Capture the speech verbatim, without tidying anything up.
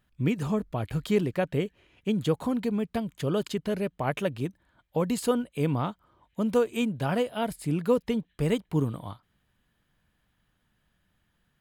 ᱢᱤᱫᱦᱚᱲ ᱯᱟᱴᱷᱚᱠᱤᱭᱟᱹ ᱞᱮᱠᱟᱛᱮ, ᱤᱧ ᱡᱚᱠᱷᱚᱱ ᱜᱮ ᱢᱤᱫᱴᱟᱝ ᱪᱚᱞᱚᱛ ᱪᱤᱛᱟᱹᱨ ᱨᱮ ᱯᱟᱴᱷ ᱞᱟᱹᱜᱤᱫ ᱚᱰᱤᱥᱚᱱ ᱮᱢᱟ ᱩᱱᱫᱚ ᱤᱧ ᱫᱟᱲᱮ ᱟᱨ ᱥᱤᱞᱜᱟᱹᱣ ᱛᱮᱧ ᱯᱮᱨᱮᱡ ᱯᱩᱨᱩᱱᱚᱜᱼᱟ ᱾